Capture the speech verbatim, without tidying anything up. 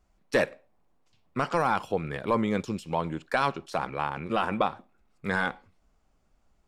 เจ็ดมกราคมเนี่ยเรามีเงินทุนสำรองอยู่ เก้าจุดสาม ล้านล้านบาทนะฮะ